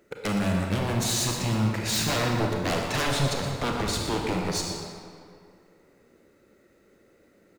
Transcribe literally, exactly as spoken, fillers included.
in an immense setting surrounded by thousands of people speaking his